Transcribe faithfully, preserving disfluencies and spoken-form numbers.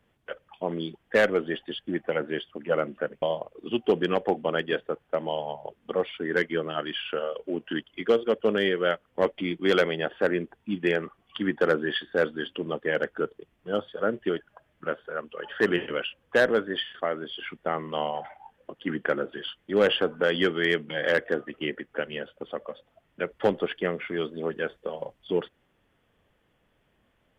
ami tervezést és kivitelezést fog jelenteni. Az utóbbi napokban egyeztettem a brassai regionális útügy igazgatónéjével, aki véleménye szerint idén kivitelezési szerződést tudnak erre kötni. Mi azt jelenti, hogy lesz nem tudom, egy fél éves tervezési fázis, és utána a kivitelezés. Jó esetben jövő évben elkezdik építeni ezt a szakaszt. De fontos kihangsúlyozni, hogy ezt az ország